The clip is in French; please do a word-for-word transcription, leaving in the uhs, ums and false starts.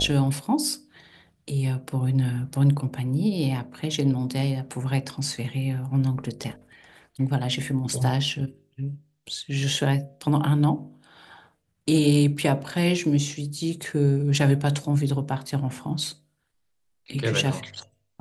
en France et heu, pour une, pour une compagnie et après j'ai demandé à pouvoir être transférée, heu, en Angleterre. Donc voilà, j'ai fait mon D'accord. stage, heu, je suis restée pendant un an et puis après je me suis dit que j'avais pas trop envie de repartir en France et Ok, que j'avais d'accord.